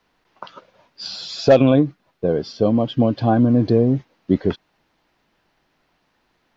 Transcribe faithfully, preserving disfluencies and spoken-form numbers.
Suddenly, there is so much more time in a day because